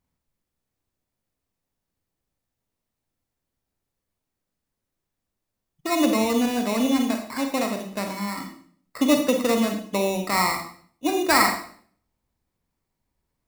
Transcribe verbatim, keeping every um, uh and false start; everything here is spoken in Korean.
그러면 너는 러닝한다 할 거라고 했잖아. 그것도 그러면 너가 혼자